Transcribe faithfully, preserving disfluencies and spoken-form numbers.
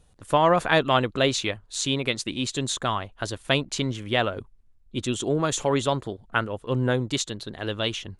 The far-off outline of Glacier, seen against the eastern sky, has a faint tinge of yellow. It is almost horizontal and of unknown distance and elevation.